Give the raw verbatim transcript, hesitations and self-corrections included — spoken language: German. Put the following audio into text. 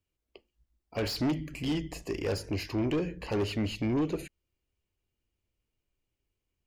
Als Mitglied der ersten Stunde kann ich mich nur dafür